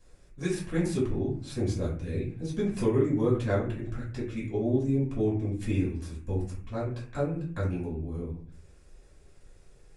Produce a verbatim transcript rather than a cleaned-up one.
This principle, since that day, has been thoroughly worked out in practically all the important fields of both the plant and animal world.